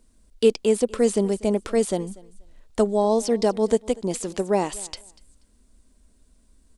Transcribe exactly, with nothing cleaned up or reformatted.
It is a prison within a prison. The walls are double the thickness of the rest.